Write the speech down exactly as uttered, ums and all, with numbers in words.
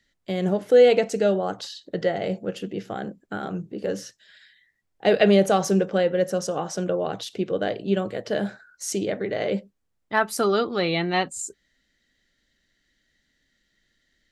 and hopefully I get to go watch a day, which would be fun. Um, because I, I mean, it's awesome to play, but it's also awesome to watch people that you don't get to see every day. Absolutely. And that's,